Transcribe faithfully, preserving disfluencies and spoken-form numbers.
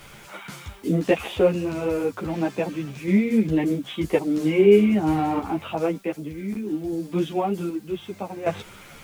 une personne euh, que l'on a perdue de vue, une amitié terminée, un, un travail perdu ou besoin de, de se parler à soi.